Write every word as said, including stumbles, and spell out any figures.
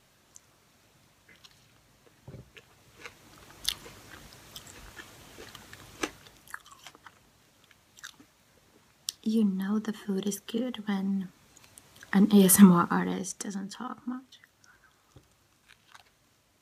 You know the food is good when an A S M R artist doesn't talk much.